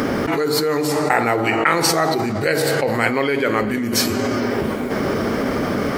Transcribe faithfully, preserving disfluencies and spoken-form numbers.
questions and I will answer to the best of my knowledge and ability.